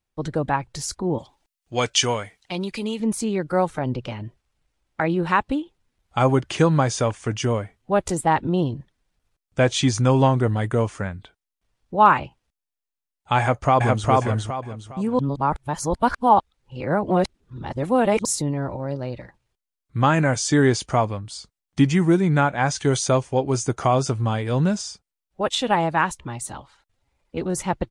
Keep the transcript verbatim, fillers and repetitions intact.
to go back to school. What joy! And you can even see your girlfriend again. Are you happy? I would kill myself for joy. What does that mean? That she's no longer my girlfriend. Why? I have problems, I have problems, with problems, problems. You will lock vessel here at what mother would sooner or later. Mine are serious problems. Did you really not ask yourself what was the cause of my illness? What should I have asked myself? It was hepatitis.